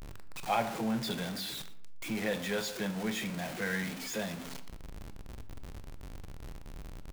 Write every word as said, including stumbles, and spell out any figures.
odd coincidence, he had just been wishing that very thing.